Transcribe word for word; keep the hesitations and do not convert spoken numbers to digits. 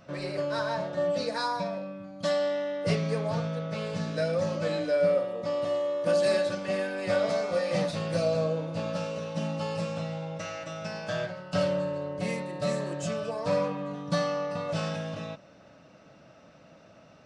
Behind, behind, if you want to be low, be low, 'cause there's a million ways to go. You can do what you want.